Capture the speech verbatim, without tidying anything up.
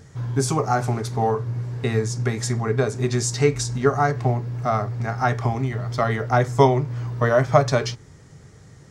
This is what iPhone Explorer is basically what it does. It just takes your iPhone, uh, not iPhone, your, I'm sorry, your iPhone or your iPod Touch,